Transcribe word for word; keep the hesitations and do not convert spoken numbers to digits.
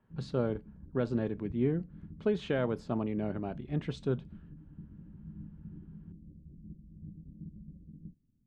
episode resonated with you, please share with someone you know who might be interested.